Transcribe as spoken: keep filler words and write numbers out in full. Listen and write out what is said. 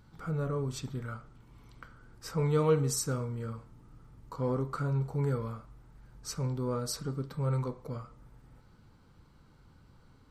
판하러 오시리라. 성령을 믿사오며 거룩한 공예와 성도와 서로 교통하는 것과